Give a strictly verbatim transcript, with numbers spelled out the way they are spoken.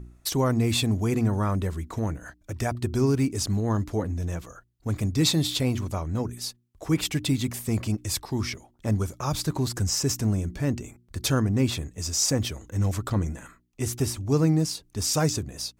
To our nation waiting around every corner, adaptability is more important than ever. When conditions change without notice, quick strategic thinking is crucial. And with obstacles consistently impending, determination is essential in overcoming them. It's this willingness, decisiveness,